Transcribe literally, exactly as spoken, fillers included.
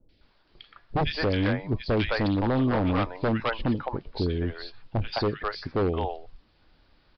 This game is based on the long-running French comic book series Astérix the Gaul.